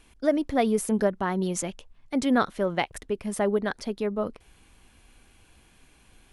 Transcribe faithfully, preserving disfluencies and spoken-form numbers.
Let me play you some goodbye music, and do not feel vexed because I would not take your book.